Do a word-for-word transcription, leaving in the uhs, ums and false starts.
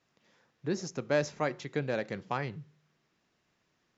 This is the best Fried Chicken that I can find